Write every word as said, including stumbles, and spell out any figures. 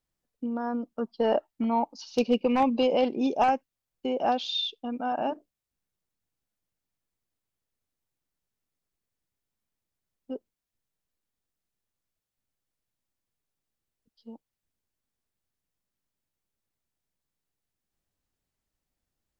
Man, ok. Non, ça s'écrit comment? B L I A T H M A N? Ok.